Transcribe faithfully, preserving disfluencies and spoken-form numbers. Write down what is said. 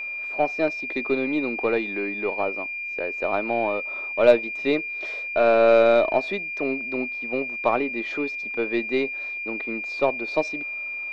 français ainsi que l'économie, donc voilà, il le, il le rase. Hein. C'est vraiment euh, voilà, vite fait. Euh, ensuite, donc, donc, ils vont vous parler des choses qui peuvent aider, donc une sorte de sensibilité.